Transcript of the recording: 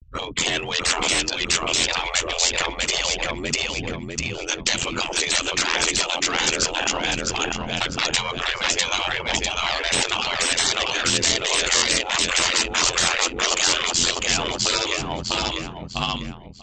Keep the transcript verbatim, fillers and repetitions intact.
Who can we trust? Can we trust? Become medial, become medial, become medial. The difficulties of the trans, of the trans, of the trans. I do agree with you. I agree with you. I listen, I listen, I listen. Um, um,